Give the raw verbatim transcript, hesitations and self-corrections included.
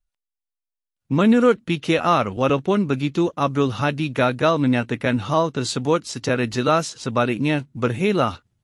Menurut P K R, walaupun begitu Abdul Hadi gagal menyatakan hal tersebut secara jelas, sebaliknya berhelah